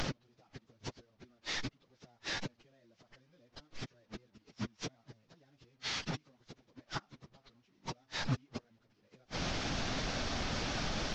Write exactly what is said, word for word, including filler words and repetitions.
maturità di quello che facevamo prima di tutta questa eh, querela fra Calenda e Letta, cioè Verdi e sinistra eh, italiani, che dicono a questo punto, beh, ah, il patto non ci veniva, quindi vorremmo capire. E la